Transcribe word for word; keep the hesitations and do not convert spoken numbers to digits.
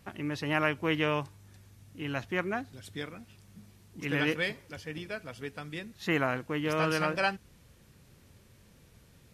Y me señala el cuello y las piernas. Las piernas. ¿Usted y las le... ve, las heridas, las ve también? Sí, la del cuello de la...